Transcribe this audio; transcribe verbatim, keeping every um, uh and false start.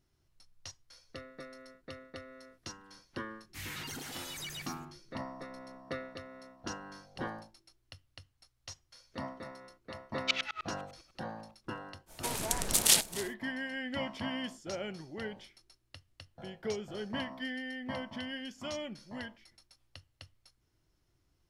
Making a cheese sandwich, because I'm making a cheese sandwich.